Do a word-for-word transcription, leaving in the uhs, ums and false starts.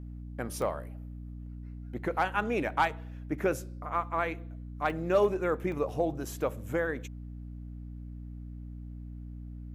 am sorry. Because I, I mean it. I because I, I I know that there are people that hold this stuff very